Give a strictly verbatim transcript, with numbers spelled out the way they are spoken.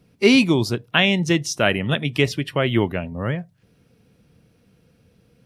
Eagles at A N Z Stadium. Let me guess which way you're going, Maria.